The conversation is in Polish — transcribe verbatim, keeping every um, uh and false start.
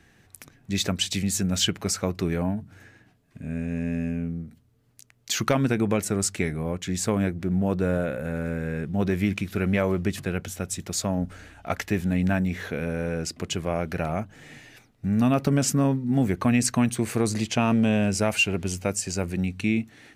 Gdzieś tam przeciwnicy nas szybko schautują. Yy, szukamy tego Balcerowskiego, czyli są jakby młode, e, młode wilki, które miały być w tej reprezentacji, to są aktywne i na nich e, spoczywa gra. No natomiast, no mówię, koniec końców rozliczamy zawsze reprezentację za wyniki.